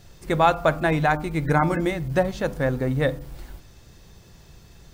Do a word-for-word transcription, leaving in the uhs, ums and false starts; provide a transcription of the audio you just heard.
इसके बाद पटना इलाके के ग्रामीण में दहशत फैल गई है।